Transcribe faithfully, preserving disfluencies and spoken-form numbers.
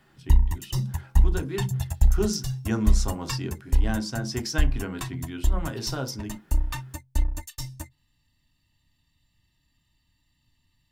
diyorsun. Bu da bir hız yanılsaması yapıyor. Yani sen seksen kilometre gidiyorsun ama esasında